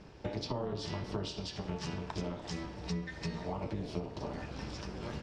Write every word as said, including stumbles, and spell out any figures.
Guitar is my first instrument, and uh, I want to be a fiddle player.